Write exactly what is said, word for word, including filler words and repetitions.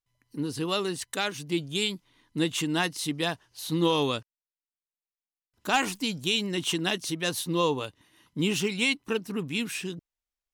называлось «Каждый день начинать себя снова». Каждый день начинать себя снова, не жалеть протрубивших